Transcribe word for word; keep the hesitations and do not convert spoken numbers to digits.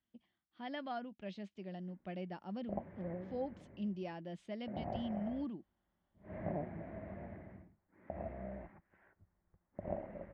ಹಲವಾರು ಪ್ರಶಸ್ತಿಗಳನ್ನು ಪಡೆದ ಅವರು ಫೋರ್ಬ್ಸ್ ಇಂಡಿಯಾದ ಸೆಲೆಬ್ರಿಟಿ ನೂರು